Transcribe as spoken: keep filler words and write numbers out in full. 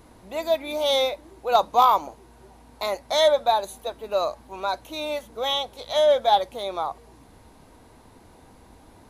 bigger than you had with Obama. And everybody stepped it up. From my kids, grandkids, everybody came out.